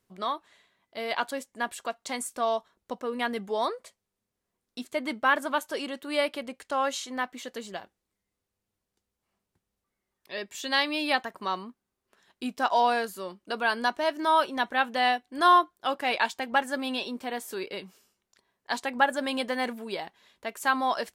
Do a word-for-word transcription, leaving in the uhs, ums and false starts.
no, a to jest na przykład często popełniany błąd i wtedy bardzo was to irytuje, kiedy ktoś napisze to źle. Przynajmniej ja tak mam. I to, o Jezu, dobra, na pewno i naprawdę, no, okej, okay, aż tak bardzo mnie nie interesuje, aż tak bardzo mnie nie denerwuje. Tak samo w